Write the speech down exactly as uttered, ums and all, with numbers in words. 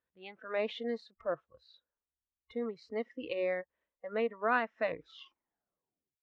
The information is superfluous." Toomey sniffed the air and made a wry face.